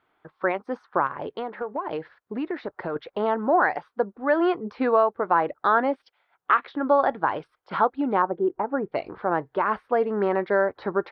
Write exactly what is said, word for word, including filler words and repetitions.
Frances Frye and her wife, leadership coach Anne Morris, the brilliant duo provide honest, actionable advice to help you navigate everything from a gaslighting manager to return